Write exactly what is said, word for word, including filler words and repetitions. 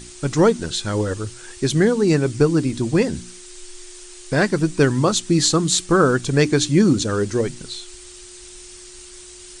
Adroitness, however, is merely an ability to win. Back of it, there must be some spur to make us use our adroitness.